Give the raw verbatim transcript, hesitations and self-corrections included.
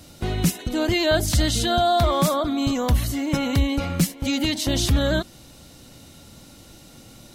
داری از چشام میافتی، دیدی چشم